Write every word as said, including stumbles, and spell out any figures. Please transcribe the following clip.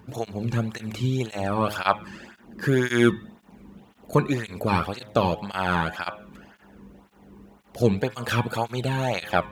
ผมผมทำเต็มที่แล้วอะครับคือคนอื่นกว่าเขาจะตอบมาครับผมไปบังคับเขาไม่ได้ครับ